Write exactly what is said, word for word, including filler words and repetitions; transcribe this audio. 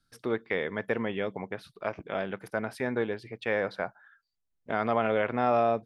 tuve que meterme yo como que a, su- a- a lo que están haciendo y les dije, che, o sea, ah, no van a lograr nada,